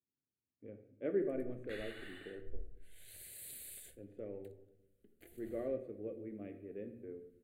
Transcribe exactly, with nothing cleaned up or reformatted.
Yeah, everybody wants their life to be cared for. And so, regardless of what we might get into,